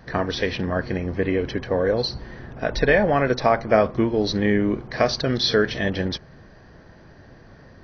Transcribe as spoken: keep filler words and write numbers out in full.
conversation marketing video tutorials. Uh, today I wanted to talk about Google's new custom search engines.